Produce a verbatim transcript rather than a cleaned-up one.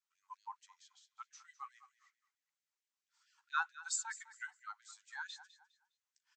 Lord Jesus, a true believer. And the second group I would suggest